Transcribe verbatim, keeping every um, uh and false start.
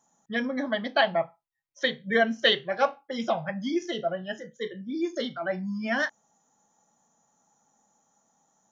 งั้นมึงทำไมไม่แต่งแบบสิบเดือนสิบแล้วก็ปีสองพันยี่สิบอะไรเงี้ยสิบ สิบเป็นยี่สิบอะไรเงี้ย